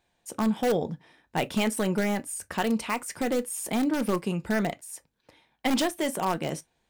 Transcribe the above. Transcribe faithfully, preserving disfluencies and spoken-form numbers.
on hold by canceling grants, cutting tax credits, and revoking permits. And just this August,